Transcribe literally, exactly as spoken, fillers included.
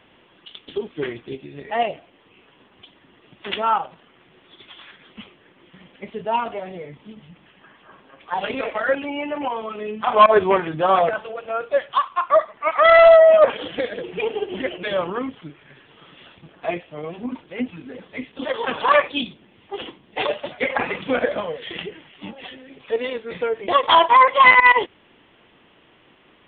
Tooth Fairy thick as hell. Hey. It's a dog. It's a dog out here. I wake up early in the morning. I've always wanted a dog. I got the window there. Damn rooster. Hey, son, whose fence is that? They still turkey. It is a turkey.